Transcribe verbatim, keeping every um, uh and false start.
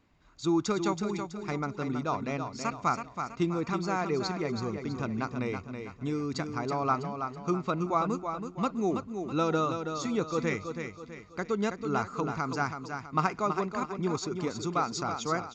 Dù chơi cho vui hay mang tâm lý đỏ đen, sát phạt thì người tham gia đều sẽ bị ảnh hưởng tinh thần nặng nề như trạng thái lo lắng, hưng phấn quá mức, mất ngủ, lờ đờ, suy nhược cơ thể. Cách tốt nhất là không tham gia, mà hãy coi World Cup như một sự kiện giúp bạn xả stress.